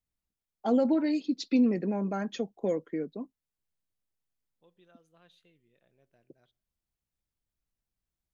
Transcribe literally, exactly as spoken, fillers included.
Alabora'yı hiç bilmedim, ondan çok korkuyordum. O biraz daha şey bir e, ne derler?